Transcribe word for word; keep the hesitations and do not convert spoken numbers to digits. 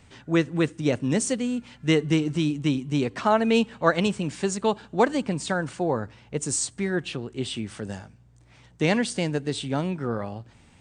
with, with the ethnicity, the, the, the, the, the economy, or anything physical. What are they concerned for? It's a spiritual issue for them. They understand that this young girl